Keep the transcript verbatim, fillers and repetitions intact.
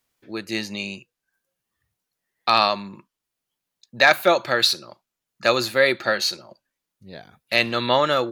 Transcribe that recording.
with Disney, um, that felt personal. That was very personal. Yeah. And Nimona